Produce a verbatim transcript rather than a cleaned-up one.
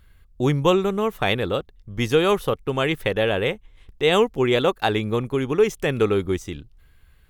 উইম্বলডনৰ ফাইনেলত বিজয়ৰ শ্বটটো মাৰি ফেডেৰাৰে তেওঁৰ পৰিয়ালক আলিঙ্গন কৰিবলৈ ষ্টেণ্ডলৈ গৈছিল।